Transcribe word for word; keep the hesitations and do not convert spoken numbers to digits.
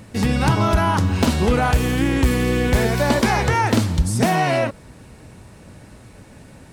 De namorar por aí.